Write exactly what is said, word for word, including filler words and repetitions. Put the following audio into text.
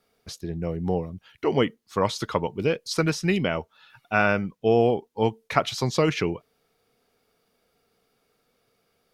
interested in knowing more, don't wait for us to come up with it. Send us an email um, or or catch us on social.